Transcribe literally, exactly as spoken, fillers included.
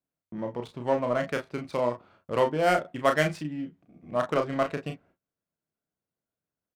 mam po prostu wolną rękę w tym, co robię i w agencji, no akurat w marketing